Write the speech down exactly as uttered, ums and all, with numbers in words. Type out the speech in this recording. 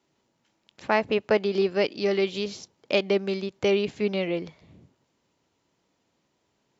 Five people delivered eulogies at the military funeral